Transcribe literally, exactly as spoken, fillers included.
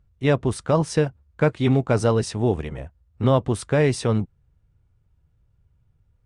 и опускался, как ему казалось, вовремя, но опускаясь он